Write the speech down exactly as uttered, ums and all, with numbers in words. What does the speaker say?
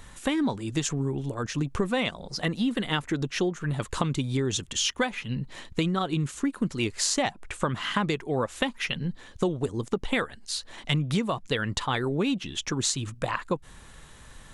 family, this rule largely prevails, and even after the children have come to years of discretion, they not infrequently accept, from habit or affection, the will of the parents, and give up their entire wages to receive back a